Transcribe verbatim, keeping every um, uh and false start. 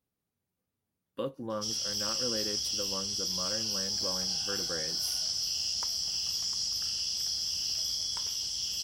Book lungs are not related to the lungs of modern land-dwelling vertebrates.